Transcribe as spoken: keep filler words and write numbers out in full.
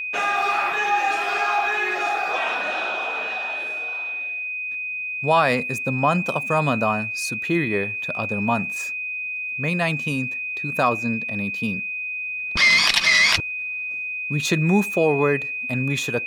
Why is the month of Ramadan superior to other months? May nineteenth, two thousand eighteen. We should move forward and we should